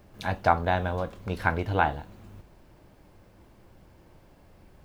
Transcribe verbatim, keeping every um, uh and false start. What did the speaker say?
อาจจำได้ไหมว่ามีครั้งที่เท่าไหร่ละ